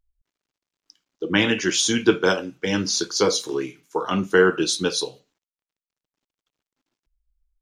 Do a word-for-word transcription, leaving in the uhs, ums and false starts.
The manager sued the band successfully for unfair dismissal.